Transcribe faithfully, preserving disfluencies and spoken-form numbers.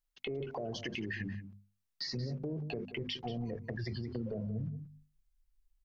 State Constitution: Singapore kept its own executive government,